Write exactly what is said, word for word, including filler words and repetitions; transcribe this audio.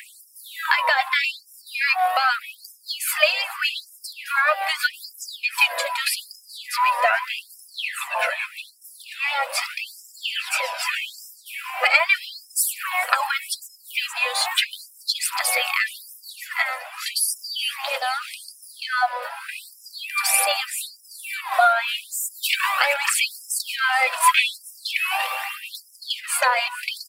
I got Eric Bomb, slaving with Rockazoo is introducing his retarded. Yeah, today, today. But anyway, I went to review street just to say and just, you know, um, to save my everything cards and anxiety.